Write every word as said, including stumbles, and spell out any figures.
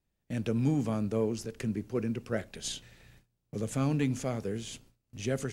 and to move on those that can be put into practice. Well, the Founding Fathers, Jefferson